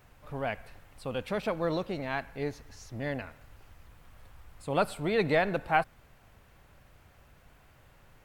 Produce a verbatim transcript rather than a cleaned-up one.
Correct. So the church that we're looking at is Smyrna. So let's read again the passage.